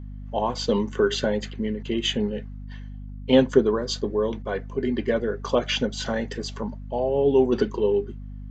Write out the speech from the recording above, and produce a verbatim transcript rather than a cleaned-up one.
awesome for science communication and for the rest of the world by putting together a collection of scientists from all over the globe